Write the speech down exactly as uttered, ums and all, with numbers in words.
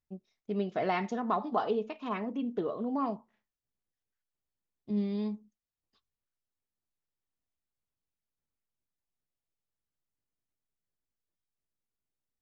thì mình phải làm cho nó bóng bẩy thì khách hàng mới tin tưởng đúng không? Ừ.